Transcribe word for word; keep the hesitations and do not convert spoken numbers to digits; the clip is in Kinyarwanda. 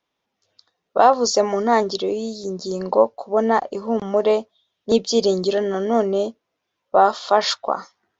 bavuze mu ntangiriro y'iyi ngingo kubona ihumure n'ibyiringiro nanone bafashwa